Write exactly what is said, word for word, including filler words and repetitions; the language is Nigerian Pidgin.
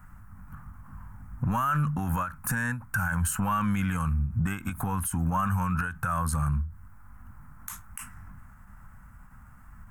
one over ten times one million they equal to one hundred thousand.